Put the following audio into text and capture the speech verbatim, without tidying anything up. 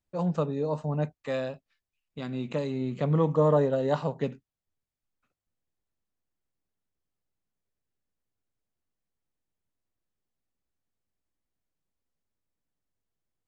هم فبيقفوا هناك آه، يعني يك- يكملوا الجارة يريحوا كده.